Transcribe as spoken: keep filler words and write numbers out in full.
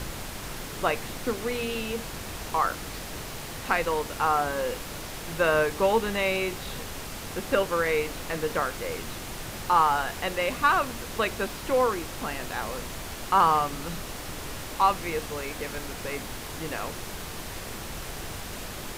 like three arcs titled uh, the Golden Age, the Silver Age, and the Dark Age. Uh, and they have, like, the stories planned out. Um, obviously, given that they, you know,